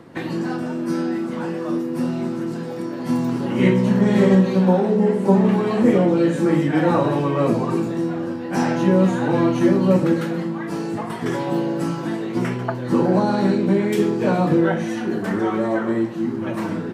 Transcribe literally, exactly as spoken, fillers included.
In the moment for the always leaving all alone, I just want your loving. Though I ain't made a dollar, sure I'll make you happy.